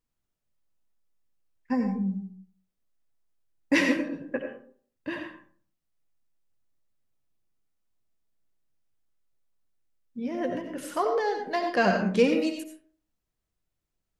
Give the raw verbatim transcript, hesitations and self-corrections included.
はい。いや、なんかそんな、なんか厳密